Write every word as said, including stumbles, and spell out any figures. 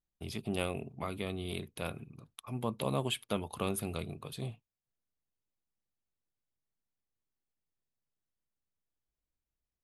이제 그냥 막연히 일단 한번 떠나고 싶다 뭐 그런 생각인 거지.